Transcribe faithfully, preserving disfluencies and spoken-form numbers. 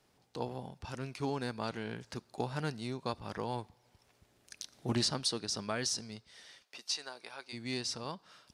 또 바른 교훈의 말을 듣고 하는 이유가 바로 우리 삶 속에서 말씀이 빛이 나게 하기 위해서